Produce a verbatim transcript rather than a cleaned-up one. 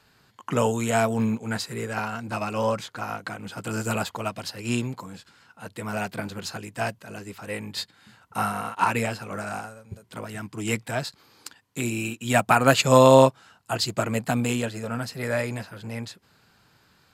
clou ja un, una sèrie de, de valors que, que nosaltres des de l'escola perseguim, com és el tema de la transversalitat a les diferents uh, àrees a l'hora de, de treballar en projectes. I, i a part d'això, els hi permet també i els hi dona una sèrie d'eines als nens